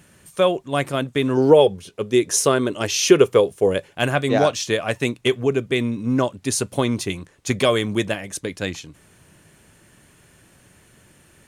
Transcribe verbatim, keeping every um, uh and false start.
felt like I'd been robbed of the excitement I should have felt for it. And having yeah. watched it, I think it would have been not disappointing to go in with that expectation.